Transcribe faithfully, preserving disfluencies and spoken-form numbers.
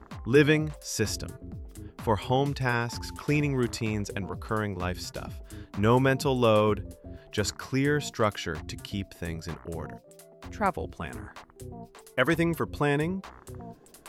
Living system. For home tasks, cleaning routines, and recurring life stuff. No mental load, just clear structure to keep things in order. Travel planner. Everything for planning,